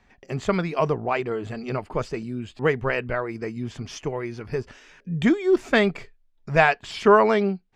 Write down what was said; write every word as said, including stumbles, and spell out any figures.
and some of the other writers, and, you know, of course, they used Ray Bradbury, they used some stories of his. Do you think that Serling